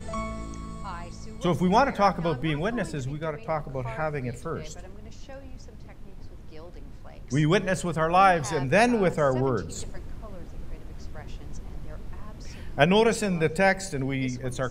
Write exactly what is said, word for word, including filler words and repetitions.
Hi, Sue. So if we want to talk about being witnesses, we got to talk about having it first. But I'm going to show you some techniques with gilding flakes. We witness with our lives and then with our words. And notice in the text, and we it's our